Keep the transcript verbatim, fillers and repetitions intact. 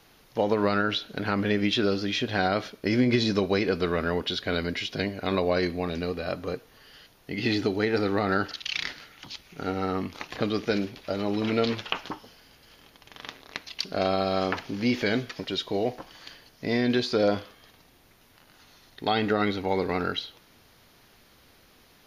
of all the runners and how many of each of those you should have. It even gives you the weight of the runner, which is kind of interesting. I don't know why you'd want to know that, but it gives you the weight of the runner. Um, comes with an, an aluminum uh, V-fin, which is cool, and just a line drawings of all the runners.